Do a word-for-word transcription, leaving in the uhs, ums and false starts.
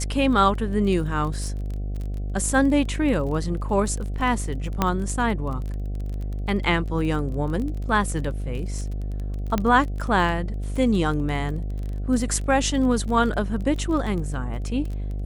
Lights came out of the new house. A Sunday trio was in course of passage upon the sidewalk. An ample young woman, placid of face, a black-clad, thin young man, whose expression was one of habitual anxiety,